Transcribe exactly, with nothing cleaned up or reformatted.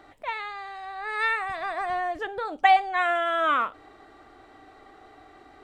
แกฉันตื่นเต้นอ่ะ